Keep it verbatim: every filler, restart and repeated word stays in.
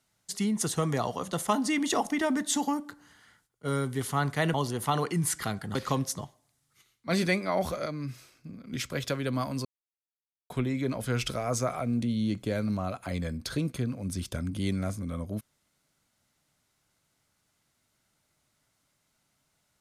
Das hören wir auch öfter. Fahren Sie mich auch wieder mit zurück? Äh, wir fahren keine Pause, wir fahren nur ins Krankenhaus. Heute kommt's noch. Manche denken auch, ähm, ich spreche da wieder mal unsere Kollegin auf der Straße an, die gerne mal einen trinken und sich dann gehen lassen und dann rufen.